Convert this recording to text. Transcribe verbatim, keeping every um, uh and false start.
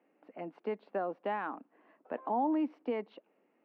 and stitch those down, but only stitch